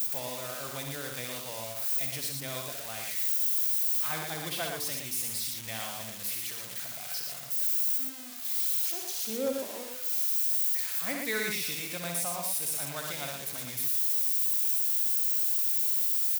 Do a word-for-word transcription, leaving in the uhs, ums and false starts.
full or, or when you're available, and just know that, like, I, I wish I were saying these things to you now and in the future when you come back to them. That's beautiful. I'm very shitty to myself. This, I'm working on it with my new